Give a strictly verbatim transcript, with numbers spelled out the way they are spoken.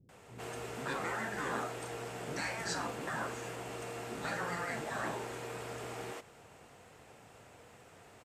America, Days of Mirth, Literary World.